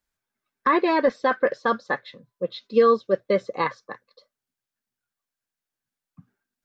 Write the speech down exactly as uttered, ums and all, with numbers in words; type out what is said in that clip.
I'd add a separate subsection which deals with this aspect.